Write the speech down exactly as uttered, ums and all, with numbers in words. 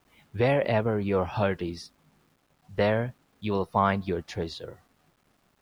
Wherever your heart is, there you will find your treasure.